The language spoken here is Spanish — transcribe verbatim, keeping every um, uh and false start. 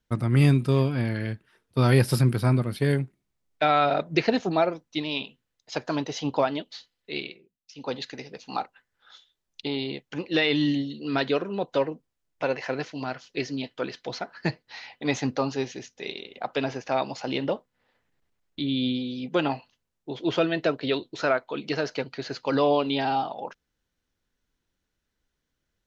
tratamiento, eh, todavía estás empezando recién. Ah, dejé de fumar, tiene exactamente cinco años, eh, cinco años que dejé de fumar. Eh, pr- la- el mayor motor para dejar de fumar es mi actual esposa. En ese entonces, este, apenas estábamos saliendo y bueno, us- usualmente aunque yo usara, col- ya sabes que aunque uses colonia o